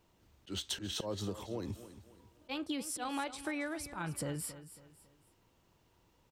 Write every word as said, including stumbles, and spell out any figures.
Just two sides of the coin. Thank you so much for your responses.